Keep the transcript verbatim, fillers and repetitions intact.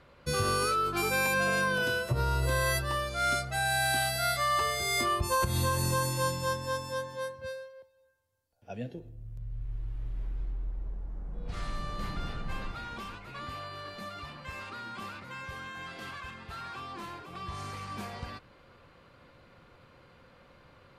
À bientôt.